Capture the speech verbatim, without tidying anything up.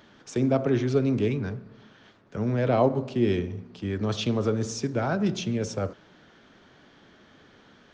sem dar prejuízo a ninguém, né? Então era algo que, que nós tínhamos a necessidade e tinha essa